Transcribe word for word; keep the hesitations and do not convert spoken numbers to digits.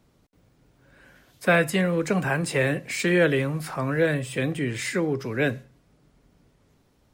在进入政坛前，施乐灵曾任选举事务主任。